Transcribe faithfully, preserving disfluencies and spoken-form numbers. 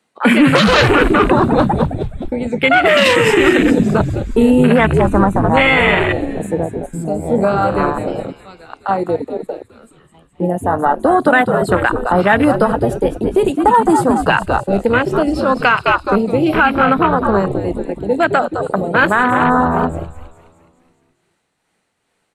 釘付けになりました。いいやつやってましたね。さすがですね。さすがですね。アイドルでございます。皆さんはどう捉えたでしょうか。I love you と果たして言っていたでしょうか。言ってましたでしょうか。ぜひぜひハートの方をコメントでいただければと思います。